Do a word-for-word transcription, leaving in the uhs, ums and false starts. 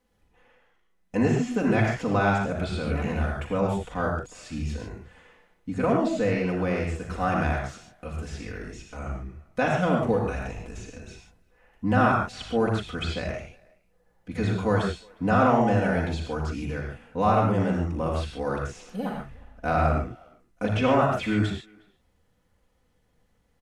And this is the next to last episode in our twelve-part season. You could almost say, in a way, it's the climax of the series. Um, that's how important I think this is. Not sports per se. Because, of course, not all men are into sports either. A lot of women love sports. Yeah. Um, a jaunt through